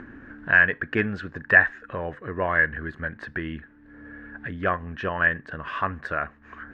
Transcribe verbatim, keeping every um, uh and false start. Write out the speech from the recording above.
And it begins with the death of Orion, who is meant to be a young giant and a hunter